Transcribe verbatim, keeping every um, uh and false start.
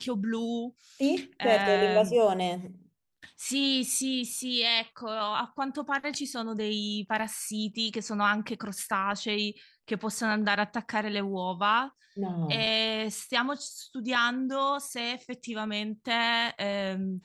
Occhio Blu. Sì, certo, eh, l'invasione. Sì, sì, sì, ecco, a quanto pare ci sono dei parassiti che sono anche crostacei che possono andare a attaccare le uova No. e stiamo studiando se effettivamente ehm,